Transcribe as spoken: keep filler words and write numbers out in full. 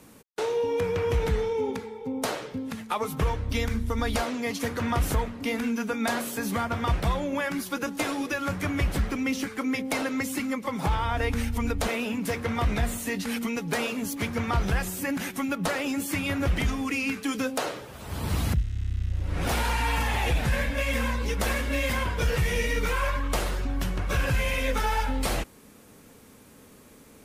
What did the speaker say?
I was broken from a young age, taking my soak into the masses, writing my poems for the few that look at me, took to me, shook at me, feeling me, singing from heartache, from the pain, taking my message from the veins, speaking my lesson from the brain, seeing the beauty through the... Hey, you turn me up, you turn me up, believer, believer.